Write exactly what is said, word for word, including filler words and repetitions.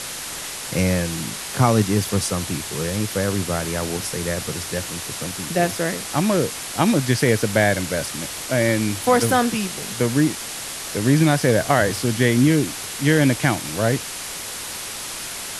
And college is for some people. It ain't for everybody, I will say that, but it's definitely for some people. That's right. I'm a, I'm gonna just say it's a bad investment. And for the, some people. The re, the reason I say that, all right, so Jane, you you're an accountant, right?